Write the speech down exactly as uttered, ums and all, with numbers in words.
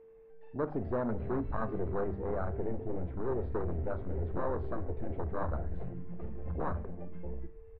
Let's examine three positive ways A I could influence real estate investment as well as some potential drawbacks. One.